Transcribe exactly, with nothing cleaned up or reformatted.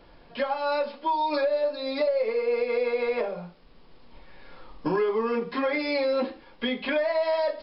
Gospel in the air, Reverend Green declared